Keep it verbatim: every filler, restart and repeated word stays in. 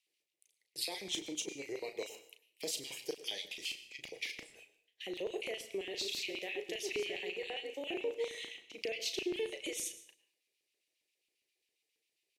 Sagen Sie uns aber doch, was macht denn eigentlich die Deutschstunde? Hallo, erstmal vielen Dank, dass wir hier eingeladen wurden. Die Deutschstunde ist